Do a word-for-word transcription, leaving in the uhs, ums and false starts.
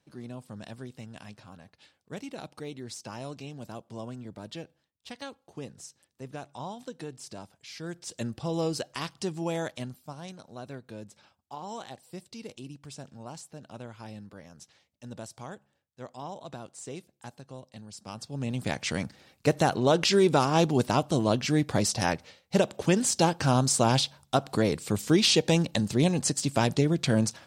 Pellegrino from Everything Iconic. Ready to upgrade your style game without blowing your budget? Check out Quince. They've got all the good stuff, shirts and polos, activewear, and fine leather goods, all at fifty to eighty percent less than other high-end brands. And the best part? They're all about safe, ethical, and responsible manufacturing. Get that luxury vibe without the luxury price tag. Hit up quince.com slash upgrade for free shipping and three sixty-five day returns